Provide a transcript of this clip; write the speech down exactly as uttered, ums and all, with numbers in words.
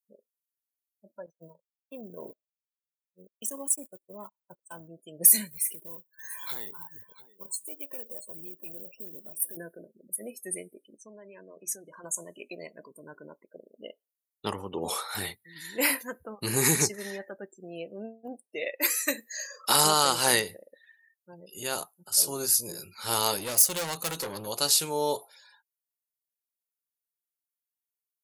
やっぱりその、頻度、忙しい時はたくさんミーティングするんですけど、はい、あの落ち着いてくるとやっぱりミーティングの頻度が少なくなるんですね、必然的に。そんなにあの急いで話さなきゃいけないようなことなくなってくるので。なるほど。はい。で、あと、自分にやった時に、うんってああ、はい。はい、いや、そうですね。はあ、いや、それはわかると思う。あの、私も、